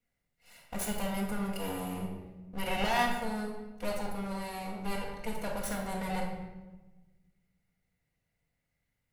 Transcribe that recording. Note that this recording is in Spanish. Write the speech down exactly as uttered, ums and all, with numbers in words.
Así también como que me relajo, trato como de ver qué está pasando en el